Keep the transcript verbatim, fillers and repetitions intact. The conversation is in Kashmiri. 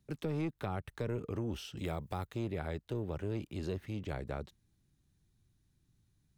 اگر تۄہہِ کاٹکر روٗس یا باقٕے رعایتو ورٲے اضٲفی جائیداد